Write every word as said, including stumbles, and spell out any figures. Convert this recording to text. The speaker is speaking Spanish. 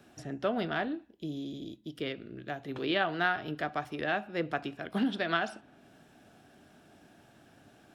sentó muy mal y, y que la atribuía a una incapacidad de empatizar con los demás.